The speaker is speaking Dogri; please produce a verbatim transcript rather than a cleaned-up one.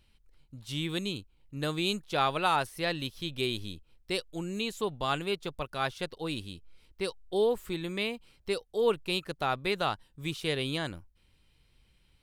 जीवनी नवीन चावला आसेआ लिखी गेई ही ते उन्नी सौ बानुएं च प्रकाशत होई ही ते ओह् फिल्में ते होर केईं कताबें दा विशे रेहियां न।